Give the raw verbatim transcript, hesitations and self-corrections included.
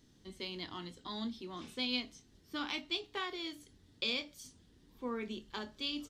and saying it on his own. He won't say it. So I think that is it for the updates.